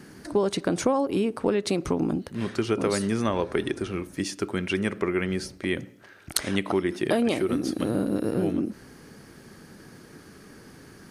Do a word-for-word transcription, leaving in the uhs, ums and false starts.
quality control и quality improvement. Ну, ты же этого не знала, по идее. Ты же весь такой инженер-программист пи эм, а не quality assurance woman.